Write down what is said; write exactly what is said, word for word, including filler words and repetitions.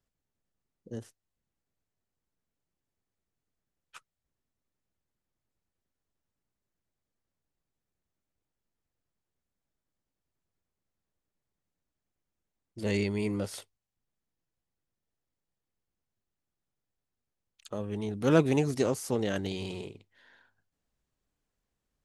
بس. زي مين مثلا؟ اه، فينيل بيقول لك فينيكس دي اصلا يعني.